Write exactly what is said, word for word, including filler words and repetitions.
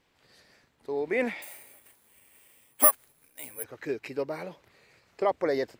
Tóbin. Hopp, én vagyok a kőkidobáló. Trappol egyet